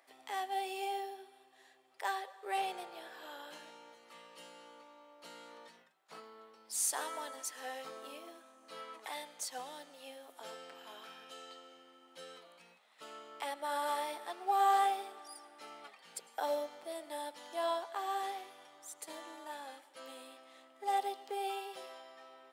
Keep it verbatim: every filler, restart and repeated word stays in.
Ever you got rain in your heart, someone has hurt you and torn you apart. Am I unwise to open up your eyes to love me? Let it be.